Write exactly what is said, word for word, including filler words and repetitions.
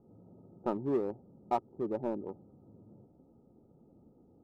From here, up to the handle.